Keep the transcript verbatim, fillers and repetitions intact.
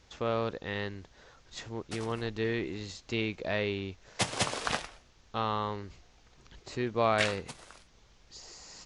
world, and what you want to do is dig a um two by